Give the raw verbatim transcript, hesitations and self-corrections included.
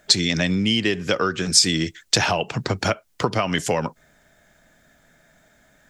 and I needed the urgency to help pro- propel me forward.